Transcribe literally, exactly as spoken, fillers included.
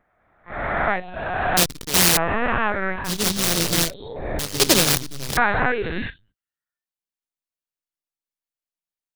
How are you?